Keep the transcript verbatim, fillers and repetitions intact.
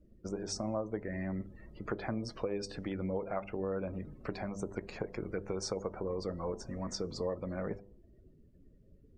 His son loves the game. He pretends plays to be the moat afterward, and he pretends that the that the sofa pillows are moats, and he wants to absorb them and everything.